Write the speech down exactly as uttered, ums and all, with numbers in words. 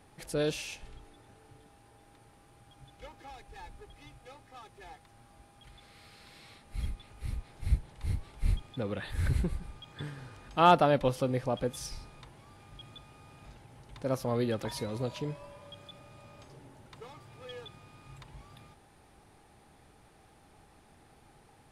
Chceš? Dobre. Á, tam je posledný chlapec. Teraz som ho videl, tak si ho označím.